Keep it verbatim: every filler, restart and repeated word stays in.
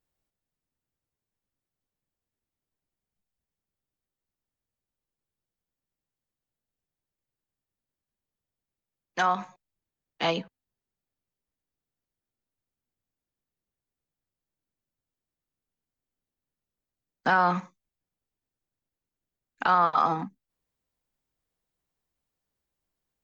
اه. ايوه. اه. اه. اه.